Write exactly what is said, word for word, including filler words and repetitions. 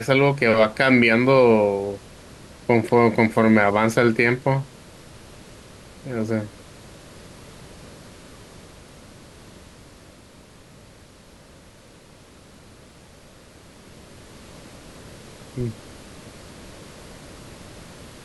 es algo que va cambiando conforme, conforme avanza el tiempo. O sea, mm.